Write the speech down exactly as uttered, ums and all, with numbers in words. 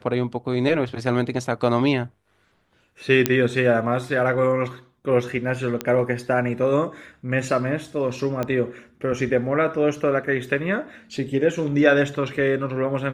por ahí un poco de dinero, especialmente en esta economía. Sí, tío, sí. Además, y ahora con los, con los gimnasios, lo caro que están y todo, mes a mes, todo suma, tío. Pero si te mola todo esto de la calistenia, si quieres un día de estos que nos volvamos a